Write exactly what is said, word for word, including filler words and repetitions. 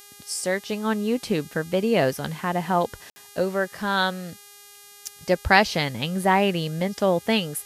searching on YouTube for videos on how to help overcome depression, anxiety, mental things.